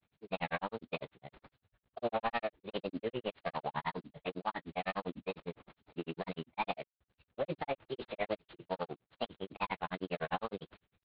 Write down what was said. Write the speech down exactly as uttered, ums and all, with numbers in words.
their own business, or they've been doing it for a while, but they want their own business to be running better. What advice do you share with people thinking back on your own